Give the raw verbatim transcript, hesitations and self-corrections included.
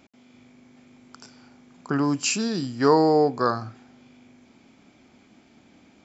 включи йога